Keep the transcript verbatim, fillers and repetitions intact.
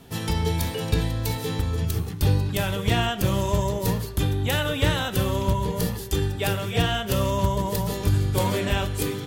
Yano Yano, Yano Yano, Yano Yano, going out to